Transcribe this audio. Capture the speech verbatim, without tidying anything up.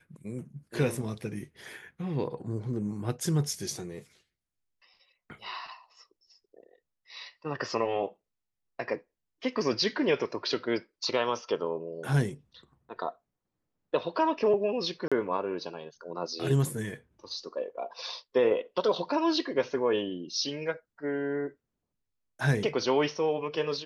うんクラスもあっうん。たり、やっぱもう本当にまちまちでしたね。いやー、そうですね。でもなんかその、なんか、結構その塾によって特色違いますけども、はい。なんか、で他の競合の塾もあるじゃないですか、同ありじますね。年とかいうか。で、例えば他の塾がすごい進学、はい。結構上位層向けの塾